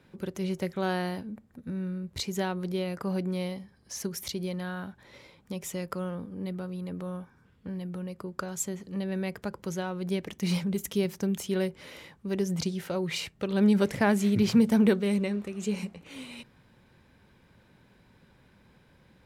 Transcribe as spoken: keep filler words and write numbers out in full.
protože takhle m, při závodě jako hodně soustředěná, nějak se jako nebaví nebo, nebo nekouká se, nevím jak pak po závodě, protože vždycky je v tom cíli o dost dřív a už podle mě odchází, když mi tam doběhnem, takže...